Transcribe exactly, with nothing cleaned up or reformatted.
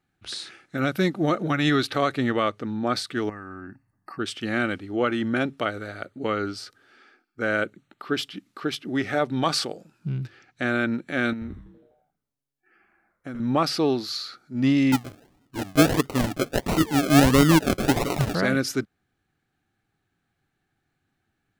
And I think when he was talking about the muscular Christianity, what he meant by that was that Christi- Christ- we have muscle, mm. and and and muscles need the discipline. You know, they need the discipline, right. And it's the